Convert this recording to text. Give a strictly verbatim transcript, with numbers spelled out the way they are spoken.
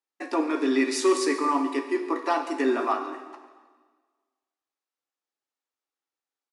È una delle risorse economiche più importanti della valle.